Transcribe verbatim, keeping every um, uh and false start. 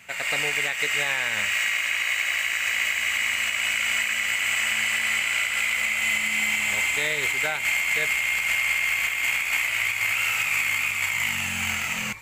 ketemu penyakitnya. Oke, sudah, sip.